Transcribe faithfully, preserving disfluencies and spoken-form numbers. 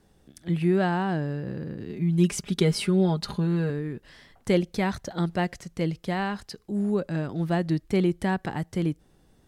lieu à euh, une explication entre euh, telle carte impacte telle carte, ou euh, on va de telle étape à telle étape.